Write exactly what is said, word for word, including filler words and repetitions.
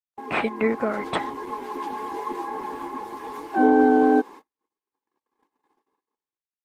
Kindergarten.